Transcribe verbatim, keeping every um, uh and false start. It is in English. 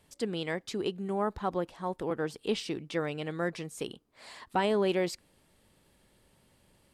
misdemeanor to ignore public health orders issued during an emergency. Violators